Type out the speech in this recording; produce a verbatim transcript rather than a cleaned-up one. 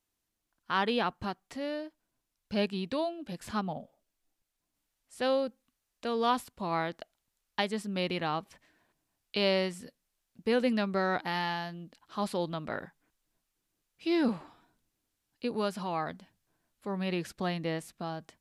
아리 아파트 백이 동 백삼 호. So the last part, I just made it up, is building number and household number. Phew, it was hard for me to explain this, but